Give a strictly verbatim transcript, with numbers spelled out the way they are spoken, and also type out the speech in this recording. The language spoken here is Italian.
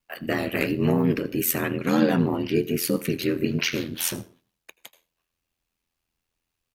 da Raimondo di Sangro alla moglie di suo figlio Vincenzo.